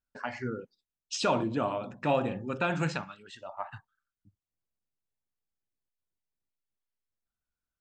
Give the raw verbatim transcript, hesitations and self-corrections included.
还是效率比较高一点。如果单纯想到游戏的话，